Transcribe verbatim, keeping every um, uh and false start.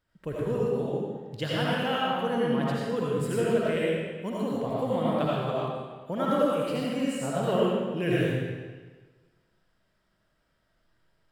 ᱯᱟᱹᱴᱷᱩᱣᱟᱹ ᱠᱚ ᱡᱟᱦᱟᱸ ᱞᱮᱠᱟ ᱟᱠᱚᱨᱮᱱ ᱢᱟᱪᱮᱫ ᱠᱚ ᱱᱤᱥᱲᱟᱹ ᱠᱟᱛᱮ ᱩᱱᱠᱩ ᱵᱟᱠᱚ ᱢᱟᱱᱚᱛ ᱟᱠᱚᱣᱟ, ᱚᱱᱟ ᱫᱚ ᱮᱠᱷᱮᱱ ᱜᱮ ᱥᱟᱫᱷᱟᱨᱚᱱ ᱞᱟᱹᱲᱦᱟᱹᱭ ᱾